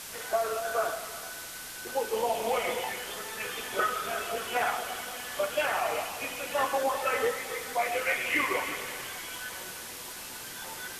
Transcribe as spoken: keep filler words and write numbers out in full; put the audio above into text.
It was a long way to turn that to now. But now, it's the number one label right there in Europe.